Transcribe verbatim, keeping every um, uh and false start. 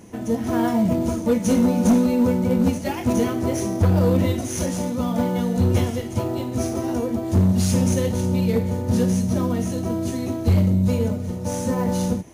To hide, where did we do we, where did we start down this road? In search of all I know, we haven't taken this road. To show such fear, just to tell myself the truth and feel such